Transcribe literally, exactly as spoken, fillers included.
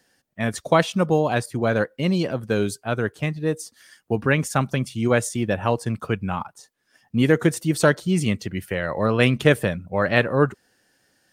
And it's questionable as to whether any of those other candidates will bring something to U S C that Helton could not. Neither could Steve Sarkisian, to be fair, or Lane Kiffin, or Ed Erd.